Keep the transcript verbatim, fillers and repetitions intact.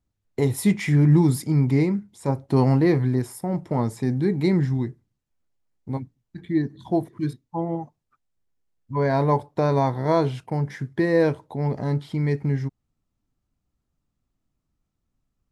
Et si tu loses in-game, ça t'enlève les cent points. C'est deux games joués. Donc, si tu es trop frustrant. Ouais, alors tu as la rage quand tu perds, quand un teammate ne joue.